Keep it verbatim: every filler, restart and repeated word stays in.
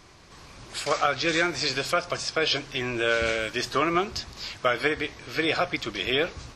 For Algeria, this is the first participation in the, this tournament. We are very, very happy to be here.